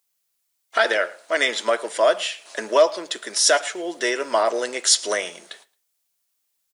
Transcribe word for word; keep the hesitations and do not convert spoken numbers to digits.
Hi there, my name is Michael Fudge, and welcome to Conceptual Data Modeling Explained.